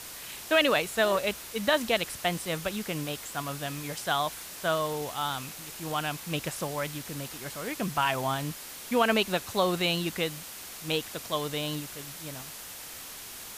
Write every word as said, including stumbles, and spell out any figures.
So anyway, so it, it does get expensive, but you can make some of them yourself. So um, if you want to make a sword, you can make it your sword. You can buy one. If you want to make the clothing, you could make the clothing. You could, you know,